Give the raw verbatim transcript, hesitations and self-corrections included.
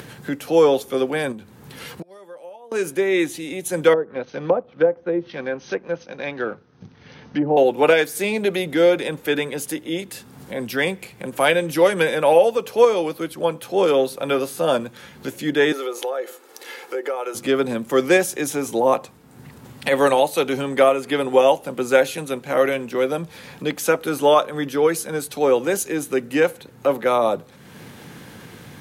who toils for the wind. Moreover, all his days he eats in darkness, in much vexation and sickness and anger. Behold, what I have seen to be good and fitting is to eat and drink and find enjoyment in all the toil with which one toils under the sun the few days of his life that God has given him. For this is his lot. Everyone also to whom God has given wealth and possessions and power to enjoy them, and accept his lot and rejoice in his toil. This is the gift of God.